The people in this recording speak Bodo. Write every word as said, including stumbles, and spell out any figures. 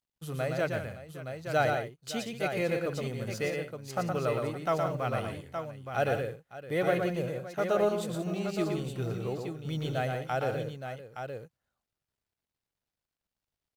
सुजुनाय जादों जाय थिक एखे रोखोमनि मोनसे सानबोलावरि टाउन बानायो आरो बेबायदिनो साधारन सुबुंनि जिउनि गोहोखौ मिनिनाय आरो